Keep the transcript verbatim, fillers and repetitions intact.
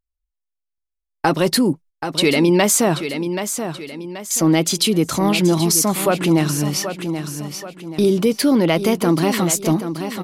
Après tout, tu es l'ami de ma sœur. Son attitude étrange me rend cent fois plus nerveuse. Il détourne la tête un bref instant,